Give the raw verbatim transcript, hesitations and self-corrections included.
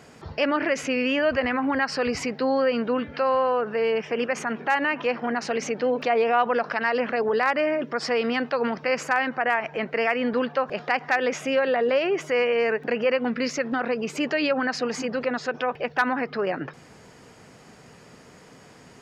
Hemos recibido, tenemos una solicitud de indulto de Felipe Santana, que es una solicitud que ha llegado por los canales regulares. El procedimiento, como ustedes saben, para entregar indulto está establecido en la ley, se requiere cumplir ciertos requisitos y es una solicitud que nosotros estamos estudiando.